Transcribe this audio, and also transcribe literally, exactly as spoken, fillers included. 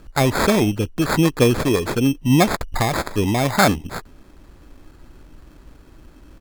I say that this negotiation must pass through my hands.